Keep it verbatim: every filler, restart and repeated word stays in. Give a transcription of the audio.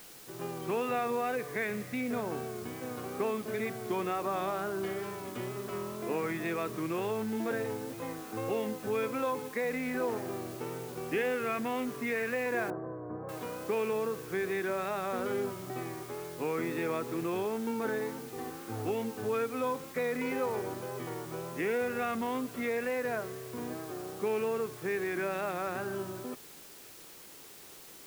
soldado argentino con cripto naval. Hoy lleva tu nombre un pueblo querido, tierra montielera, color federal. Hoy lleva tu nombre un pueblo querido, tierra montielera, color federal.